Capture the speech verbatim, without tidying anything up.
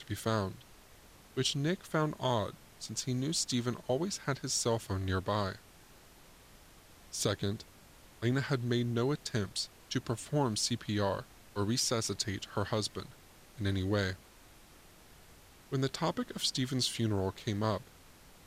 to be found, which Nick found odd since he knew Stephen always had his cell phone nearby. Second, Lena had made no attempts to perform C P R or resuscitate her husband in any way. When the topic of Stephen's funeral came up,